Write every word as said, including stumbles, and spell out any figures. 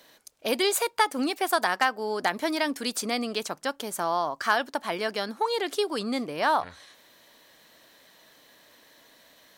애들 셋 다 독립해서 나가고 남편이랑 둘이 지내는 게 적적해서 가을부터 반려견 홍이를 키우고 있는데요.